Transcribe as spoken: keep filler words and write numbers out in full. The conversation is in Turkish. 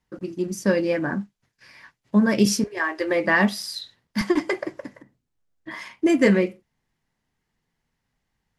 Bildiğimi söyleyemem. Ona eşim yardım eder. Ne demek?